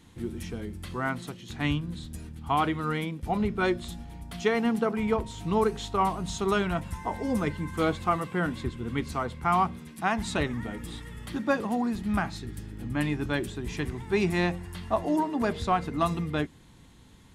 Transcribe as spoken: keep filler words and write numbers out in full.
at the show. Brands such as Haynes, Hardy Marine, Omni Boats, J and M W Yachts, Nordic Star and Salona are all making first-time appearances with a mid-sized power and sailing boats. The boat hall is massive, and many of the boats that are scheduled to be here are all on the website at London Boat.